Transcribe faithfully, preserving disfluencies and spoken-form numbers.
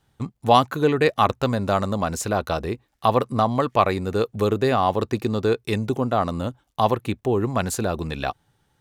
വാക്കുകളുടെ അർത്ഥമെന്താണെന്ന് മനസ്സിലാക്കാതെ അവർ നമ്മൾ പറയുന്നത് വെറുതെ ആവർത്തിക്കുന്നത് എന്തുകൊണ്ടാണെന്ന് അവർക്കിപ്പോഴും മനസ്സിലാകുന്നില്ല.